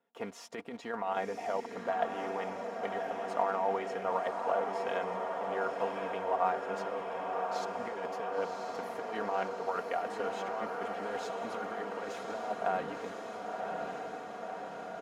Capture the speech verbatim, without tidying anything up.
can stick into your mind and help combat you when, when your thoughts aren't always in the right place and, and you're believing lies. And so it's good to, to fill your mind with the Word of God. So strong encouragement there. Psalms are a great place for that. Uh, you can